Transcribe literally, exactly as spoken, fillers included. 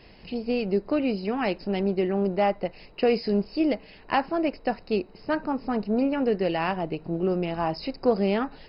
Accusé de collusion avec son ami de longue date Choi Soon-sil afin d'extorquer cinquante-cinq millions de dollars à des conglomérats sud-coréens